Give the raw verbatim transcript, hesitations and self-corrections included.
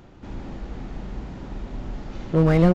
รู้ไหมเรื่อง